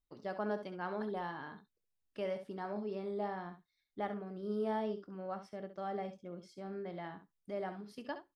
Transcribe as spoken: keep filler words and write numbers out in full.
ya cuando tengamos la, que definamos bien la, la armonía y cómo va a ser toda la distribución de la, de la música.